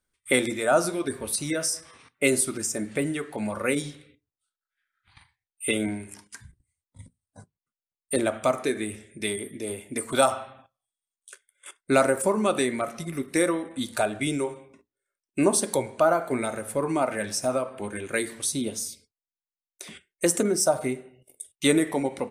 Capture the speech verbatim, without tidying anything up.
el liderazgo de Josías en su desempeño como rey en, en la parte de, de, de, de Judá. La reforma de Martín Lutero y Calvino no se compara con la reforma realizada por el rey Josías. Este mensaje tiene como propósito